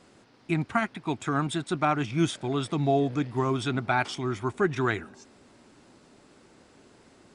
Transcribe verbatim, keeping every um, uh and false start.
In practical terms, it's about as useful as the mold that grows in a bachelor's refrigerator.